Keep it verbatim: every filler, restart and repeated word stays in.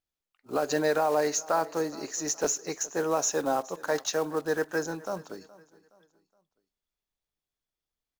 La ĝeneralaj statoj ekzistas ekster la Senato kaj Ĉambro de Reprezentantoj.